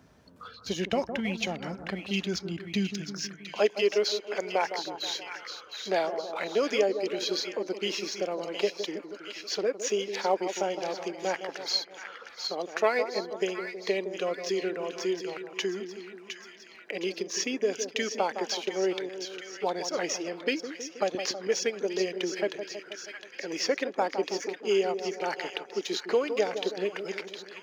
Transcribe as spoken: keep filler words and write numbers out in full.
So to talk to each other, computers need two things, I P address and M A C address. Now, I know the I P addresses of the P Cs that I want to get to, so let's see how we find out the M A C address. So I'll try and ping ten dot zero dot zero dot two, and you can see there's two packets generated. One is I C M P, but it's missing the layer two header. And the second packet is an A R P packet, which is going out to the network